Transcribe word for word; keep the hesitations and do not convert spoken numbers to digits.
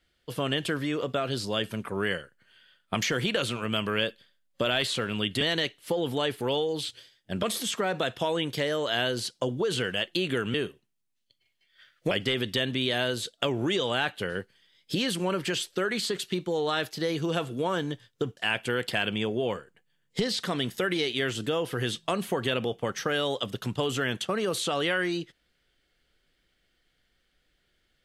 telephone interview about his life and career. I'm sure he doesn't remember it, but I certainly do. Manic, full of life roles, and once described by Pauline Kael as a wizard at eager new. By David Denby as a real actor, he is one of just thirty-six people alive today who have won the Actor Academy Award. His coming thirty-eight years ago for his unforgettable portrayal of the composer Antonio Salieri